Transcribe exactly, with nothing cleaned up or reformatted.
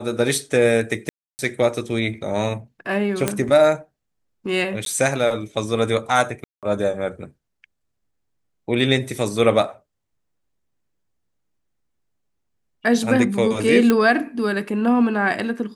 تقدريش ت- تكتبي نفسك وقت طويل. اه. ايوه. شفتي بقى؟ ياه. مش سهلة الفزورة دي، وقعتك المرة دي يا ميرنا. قولي لي انت فزورة بقى. اشبه عندك ببوكيه فوازير؟ الورد ولكنه من عائلة